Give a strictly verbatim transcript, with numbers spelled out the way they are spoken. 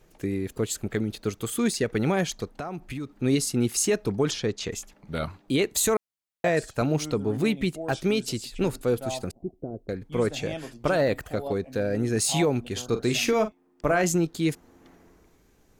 и в творческом комьюнити тоже тусуюсь, я понимаю, что там пьют, ну, если не все, то большая часть. Да. И это все к тому, чтобы выпить, отметить, ну, в твоем случае, там, спектакль, прочее, проект какой-то, не знаю, съемки, что-то еще, праздники.